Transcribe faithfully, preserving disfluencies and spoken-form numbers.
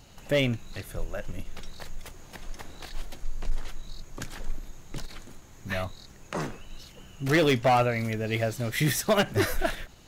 Fane, if he'll let me. No. Really bothering me that he has no shoes on.